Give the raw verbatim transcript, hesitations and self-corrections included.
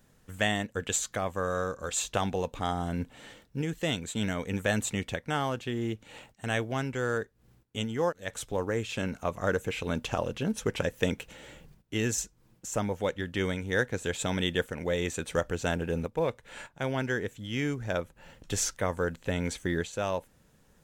invent or discover or stumble upon new things, you know, invents new technology. And I wonder, in your exploration of artificial intelligence, which I think is some of what you're doing here, because there's so many different ways it's represented in the book, I wonder if you have discovered things for yourself